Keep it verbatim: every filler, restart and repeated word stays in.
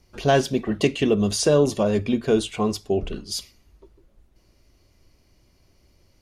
plasmic reticulum of cells via glucose transporters.